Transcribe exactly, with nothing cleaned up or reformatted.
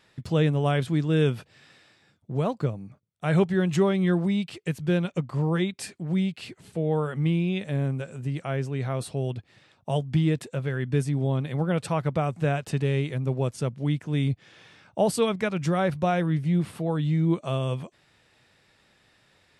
we play in the lives we live. Welcome. I hope you're enjoying your week. It's been a great week for me and the Isley household, albeit a very busy one. And we're going to talk about that today in the What's Up Weekly. Also, I've got a drive-by review for you of